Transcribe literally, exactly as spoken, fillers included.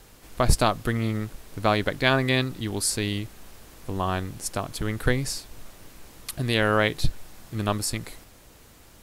If I start bringing the value back down again, you will see the line start to increase, and the error rate in the number sync